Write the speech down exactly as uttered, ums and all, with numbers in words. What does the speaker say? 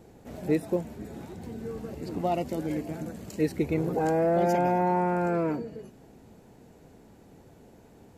इसको इसको बारह चौदह लीटर। इसकी कीमत